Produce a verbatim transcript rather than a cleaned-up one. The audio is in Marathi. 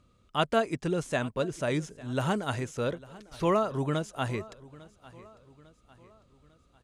आता इथलं सॅम्पल साईझ लहान आहे सर, सोळा रुग्णच आहेत.